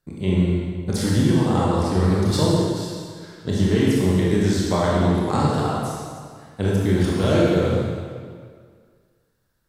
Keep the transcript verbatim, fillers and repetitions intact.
in het verdienen van aandacht heel erg interessant is. Dat je weet van, oké, okay, dit is waar iemand op aangaat. En dat kun je gebruiken